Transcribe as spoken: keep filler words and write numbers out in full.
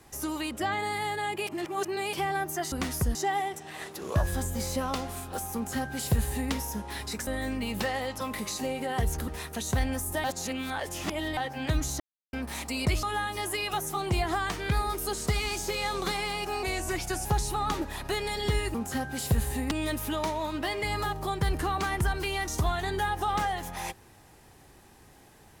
So wie deine Energie mit Mut in die Keller zerschüsse. Schild, du opferst dich auf, was zum Teppich für Füße. Schickst du in die Welt und kriegst Schläge als gut. Verschwendest der Ching als Hillhalten im Schatten, die dich, solange sie was von dir hatten. Und so steh ich hier im Regen, die Sicht ist verschwommen. Bin den Lügen Teppich für Fügen entflohen. Bin dem Abgrund entkommen, einsam wie ein streunender Wolf.